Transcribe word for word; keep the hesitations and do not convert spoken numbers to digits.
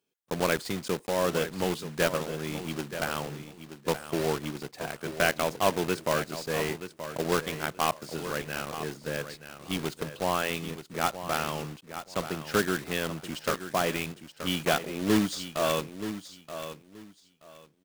from what I've seen so far, that most definitely he was bound before he was attacked. In fact, I'll, I'll go this far as to say a working hypothesis right now is that he was complying, got bound, something triggered him to start fighting, he got loose of